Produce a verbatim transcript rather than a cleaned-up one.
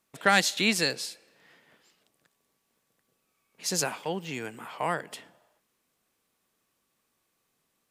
Christ Jesus. He says, I hold you in my heart.